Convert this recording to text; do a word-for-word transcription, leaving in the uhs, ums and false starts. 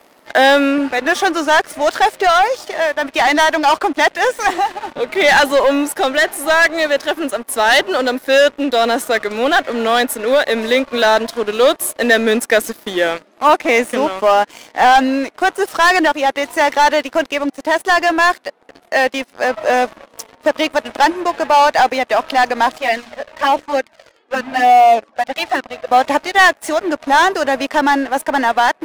Ähm, Wenn du schon so sagst, wo trefft ihr euch, äh, damit die Einladung auch komplett ist? Okay, also um es komplett zu sagen, wir treffen uns am zweiten und am vierten Donnerstag im Monat um neunzehn Uhr im linken Laden Trudelutz in der Münzgasse vier. Okay, super. Genau. Ähm, kurze Frage noch, ihr habt jetzt ja gerade die Kundgebung zu Tesla gemacht. Äh, die äh, Fabrik wird in Brandenburg gebaut, aber ihr habt ja auch klar gemacht, hier in Kaufurt wird eine Batteriefabrik gebaut. Habt ihr da Aktionen geplant oder wie kann man, was kann man erwarten